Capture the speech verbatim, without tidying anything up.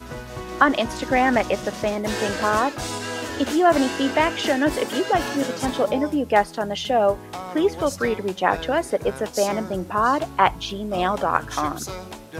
on Instagram at It's a Fandom Thing Pod. If you have any feedback, show notes, if you'd like to be a potential interview guest on the show, please feel free to reach out to us at It's a Fandom Thing Pod at gmail dot com.